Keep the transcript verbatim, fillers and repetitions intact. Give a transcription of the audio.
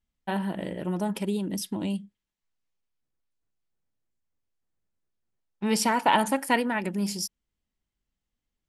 آه، رمضان كريم اسمه ايه؟ مش عارفة، انا اتفرجت عليه ما عجبنيش.